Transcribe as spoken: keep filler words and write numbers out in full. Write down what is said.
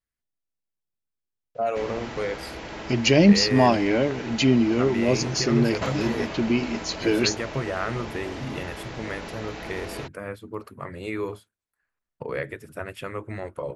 Claro, bro, pues James eh, Meyer Junior was también quiero mencionarte selected que to be its estoy first. aquí apoyándote y en esos momentos en los que sientas eso por tus amigos o vea que te están echando como para